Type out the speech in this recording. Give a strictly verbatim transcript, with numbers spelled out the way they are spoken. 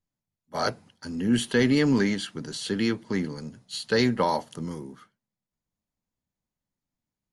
But a new stadium lease with the city of Cleveland staved off the move.